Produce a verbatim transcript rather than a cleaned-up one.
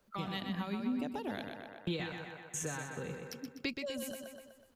on it and how you can get better at it. Yeah, exactly. Because